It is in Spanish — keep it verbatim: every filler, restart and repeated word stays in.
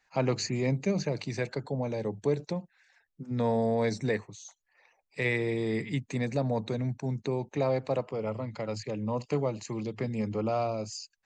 Al occidente, o sea, aquí cerca como al aeropuerto, no es lejos. Eh, y tienes la moto en un punto clave para poder arrancar hacia el norte o al sur, dependiendo las,